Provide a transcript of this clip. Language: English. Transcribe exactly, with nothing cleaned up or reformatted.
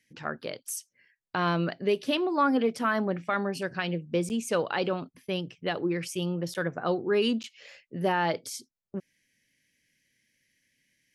targets. Um, they came along at a time when farmers are kind of busy, so I don't think that we are seeing the sort of outrage that